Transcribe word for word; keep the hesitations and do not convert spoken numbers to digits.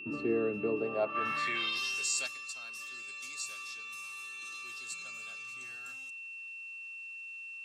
here and building up into the second time through the B section, which is coming up here